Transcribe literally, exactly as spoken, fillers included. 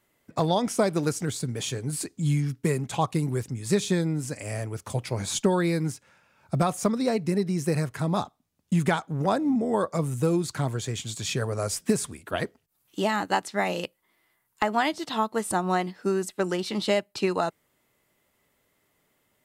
Alongside the listener submissions, you've been talking with musicians and with cultural historians about some of the identities that have come up. You've got one more of those conversations to share with us this week, right? Yeah, that's right. I wanted to talk with someone whose relationship to a